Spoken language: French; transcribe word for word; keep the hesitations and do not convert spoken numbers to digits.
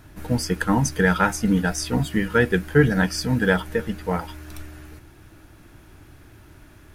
En conséquence que leur assimilation suivrait de peu l'annexion de leur territoire.